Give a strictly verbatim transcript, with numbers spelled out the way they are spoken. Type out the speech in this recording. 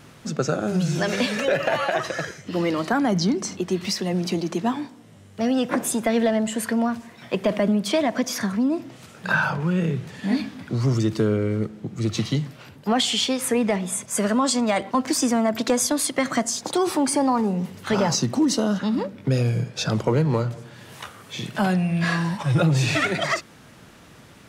C'est pas ça. Oui. Non, mais... Bon, mais non, t'es un adulte et t'es plus sous la mutuelle de tes parents. Bah oui, écoute, si t'arrive la même chose que moi et que t'as pas de mutuelle, après tu seras ruiné. Ah ouais, ouais. Vous, vous êtes, euh, vous êtes chez qui? Moi, je suis chez Solidaris. C'est vraiment génial. En plus, ils ont une application super pratique. Tout fonctionne en ligne. Regarde. Ah, c'est cool, ça. Mm-hmm. Mais euh, j'ai un problème, moi. Oh non. Non, mais...